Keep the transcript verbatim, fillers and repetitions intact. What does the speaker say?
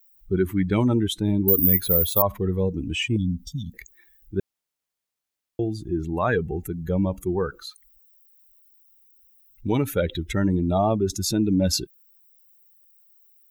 But if we don't understand what makes our software development machine tick, then is liable to gum up the works. One effect of turning a knob is to send a message.